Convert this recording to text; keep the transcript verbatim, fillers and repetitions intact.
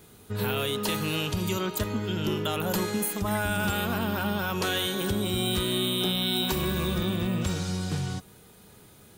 Hơi chừng vô chất đó là rút xóa mây